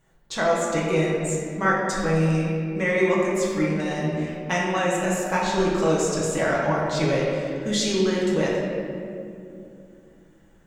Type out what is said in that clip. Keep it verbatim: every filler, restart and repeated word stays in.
Charles Dickens, Mark Twain, Mary Wilkins Freeman, and was especially close to Sarah Orange Hewitt, who she lived with